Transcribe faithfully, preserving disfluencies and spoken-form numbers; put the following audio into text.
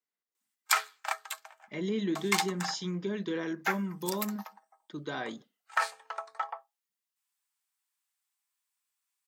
Elle est le deuxième single de l'album Born to Die.